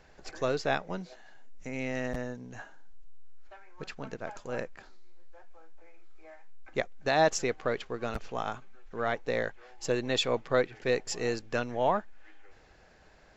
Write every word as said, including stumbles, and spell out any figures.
Let's close that one. And which one did I click? Yeah, that's the approach we're going to fly right there. So the initial approach fix is Dunwar.